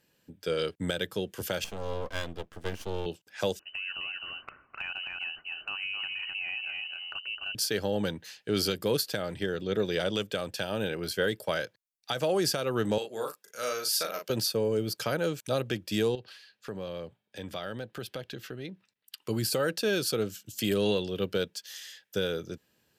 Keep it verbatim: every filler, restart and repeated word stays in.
the medical professional and the provincial health stay home. And it was a ghost town here. Literally, I lived downtown and it was very quiet. I've always had a remote work uh, setup. And so it was kind of not a big deal from a environment perspective for me. But we started to sort of feel a little bit the, the